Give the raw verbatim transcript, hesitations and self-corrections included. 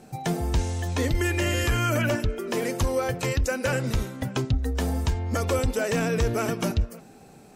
Mimi ni yule nilikuwa kitandani, magonjwa yale baba